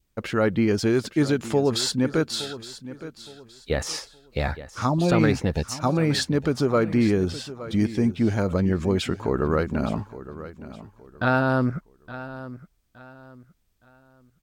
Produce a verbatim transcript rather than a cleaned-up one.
Capture ideas. Is, is it full of snippets? Yes. Yeah. How many, so many snippets. How many snippets of ideas do you think you have on your voice recorder right now? Um, um, um,